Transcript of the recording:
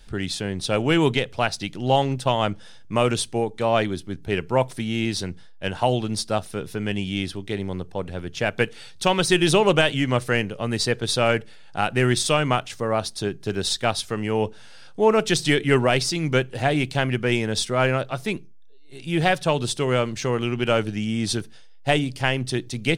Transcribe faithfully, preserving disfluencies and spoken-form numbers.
pretty soon. So we will get Plastic. Long-time motorsport guy. He was with Peter Brock for years and, and Holden stuff for, for many years. We'll get him on the pod to have a chat. But, Thomas, it is all about you, my friend, on this episode. Uh, there is so much for us to, to discuss from your, well, not just your, your racing, but how you came to be in Australia. I, I think you have told the story, I'm sure, a little bit over the years of how you came to, to get